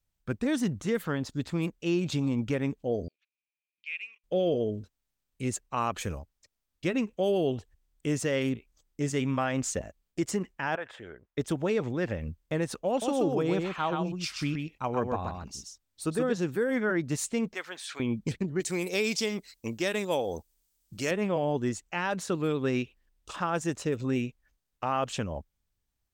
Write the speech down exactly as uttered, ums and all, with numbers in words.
But there's a difference between aging and getting old. Getting old is optional. Getting old is a is a mindset. It's an attitude. It's a way of living. And it's also, also a way, way of how, how we treat our, our bodies. bodies. So there so is a very, very distinct difference between, between aging and getting old. Getting old is absolutely, positively optional.